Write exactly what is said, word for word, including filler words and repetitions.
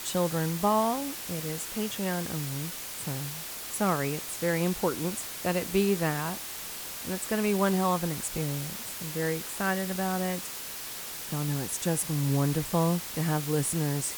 Children Ball. It is Patreon only, so sorry, it's very important that it be that. And it's going to be one hell of an experience. I'm very excited about it. Y'all know it's just wonderful to have listeners